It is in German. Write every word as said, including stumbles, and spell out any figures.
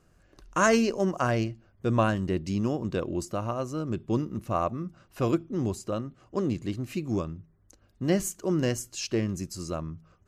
Ei um Ei bemalen der Dino und der Osterhase mit bunten Farben, verrückten Mustern und niedlichen Figuren. Nest um Nest stellen sie zusammen,